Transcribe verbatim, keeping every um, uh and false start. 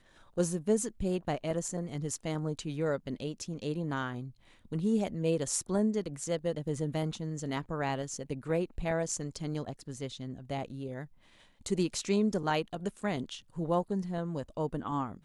was the visit paid by Edison and his family to Europe in eighteen eighty-nine, when he had made a splendid exhibit of his inventions and apparatus at the great Paris Centennial Exposition of that year, to the extreme delight of the French, who welcomed him with open arms.